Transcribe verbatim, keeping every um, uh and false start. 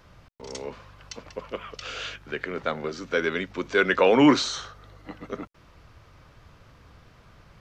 Oh. De când te-am văzut, ai devenit puternic ca un urs.